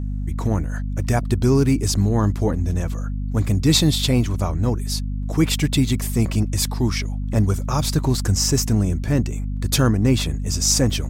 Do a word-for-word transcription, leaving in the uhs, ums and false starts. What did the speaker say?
Corner, adaptability is more important than ever. When conditions change without notice, quick strategic thinking is crucial. And with obstacles consistently impending, determination is essential.